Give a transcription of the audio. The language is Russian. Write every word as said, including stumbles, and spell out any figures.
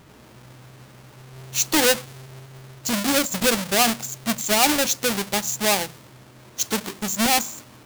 Что? Тебе Сбербанк специально, что ли, послал, чтобы из нас